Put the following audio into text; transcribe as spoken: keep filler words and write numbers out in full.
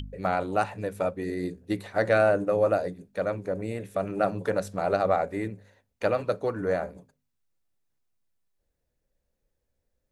مع اللحن، فبيديك حاجة اللي هو لا الكلام جميل، فأنا لا ممكن أسمع لها بعدين. الكلام ده كله يعني.